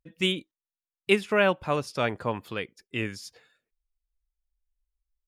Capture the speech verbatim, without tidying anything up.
The Israel-Palestine conflict is